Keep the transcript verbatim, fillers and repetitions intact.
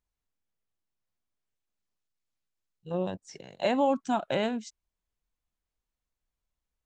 Evet, ev orta ev